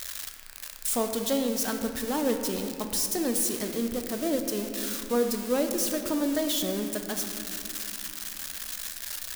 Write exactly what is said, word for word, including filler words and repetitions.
For to James, unpopularity, obstinacy, and implacability were the greatest recommendations that as